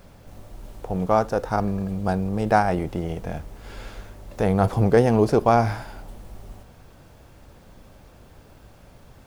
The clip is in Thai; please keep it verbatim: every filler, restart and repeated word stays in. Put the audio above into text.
ผมก็จะทำมันไม่ได้อยู่ดีแต่แต่อย่างน้อยผมก็ยังรู้สึกว่า